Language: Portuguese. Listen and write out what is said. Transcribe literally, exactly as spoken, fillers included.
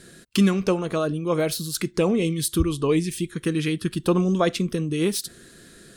que não estão naquela língua versus os que estão, e aí mistura os dois e fica aquele jeito que todo mundo vai te entender.